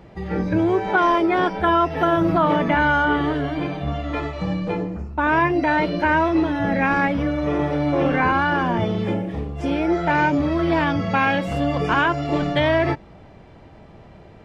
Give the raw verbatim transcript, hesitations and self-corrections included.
Rupanya kau penggoda, pandai kau merayu-rayu, cintamu yang palsu aku ter